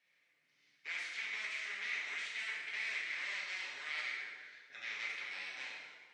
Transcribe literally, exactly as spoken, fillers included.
That's too much for me. We're scared of panic. You're all out. We're out of here. And they left him all alone.